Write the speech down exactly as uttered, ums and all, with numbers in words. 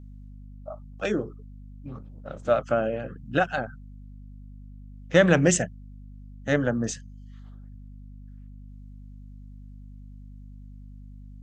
ايوه. ف... ف... لا، هي ملمسه، هي ملمسه.